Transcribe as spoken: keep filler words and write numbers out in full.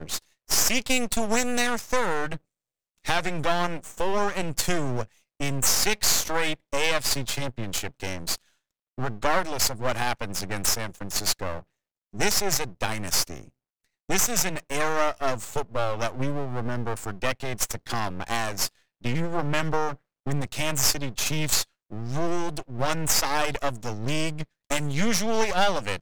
seeking to win their third, having gone four and two in six straight A F C Championship games. Regardless of what happens against San Francisco, this is a dynasty. This is an era of football that we will remember for decades to come. As, do you remember when the Kansas City Chiefs ruled one side of the league, and usually all of it,